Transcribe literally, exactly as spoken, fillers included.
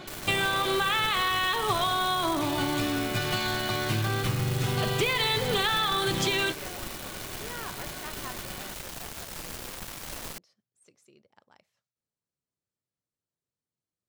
Succeed at life.